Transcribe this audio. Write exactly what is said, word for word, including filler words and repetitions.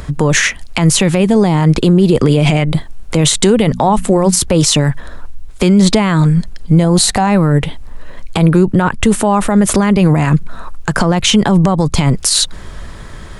bush and survey the land immediately ahead. There stood an off-world spacer, fins down, nose skyward, and grouped not too far from its landing ramp, a collection of bubble tents.